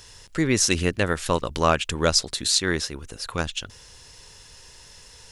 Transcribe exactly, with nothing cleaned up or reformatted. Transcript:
Previously, he had never felt obliged to wrestle too seriously with this question.